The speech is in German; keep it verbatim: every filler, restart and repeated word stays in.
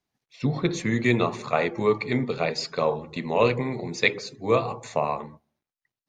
Suche Züge nach Freiburg im Breisgau, die morgen um sechs Uhr abfahren.